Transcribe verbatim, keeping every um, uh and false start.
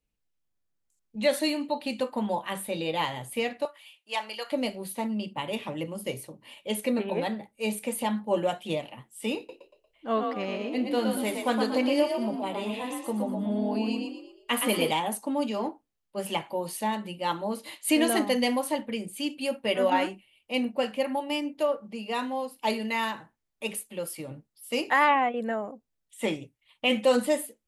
Yo soy un poquito como acelerada, ¿cierto? Y a mí lo que me gusta en mi pareja, hablemos de eso, es que me Sí. pongan, es que sean polo a tierra, ¿sí? Okey. Entonces, cuando he tenido como parejas como muy aceleradas como yo, pues la cosa, digamos, sí nos No. entendemos al principio, pero Ujú. hay, en cualquier momento, digamos, hay una explosión, ¿sí? Ay, no. Sí. Entonces,